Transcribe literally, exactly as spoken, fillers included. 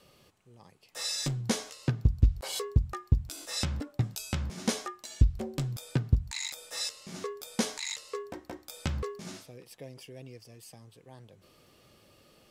like. So it's going through any of those sounds at random.